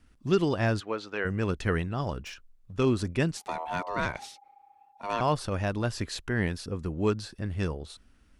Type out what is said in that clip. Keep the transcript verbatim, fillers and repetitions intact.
Little as was their military knowledge, those against them had less, and also had less experience of the woods and hills.